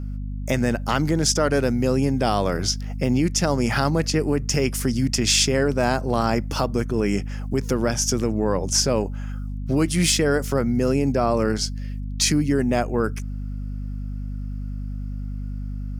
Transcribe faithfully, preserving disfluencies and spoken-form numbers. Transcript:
and then I'm going to start at a million dollars, and you tell me how much it would take for you to share that lie publicly with the rest of the world. So would you share it for a million dollars to your network?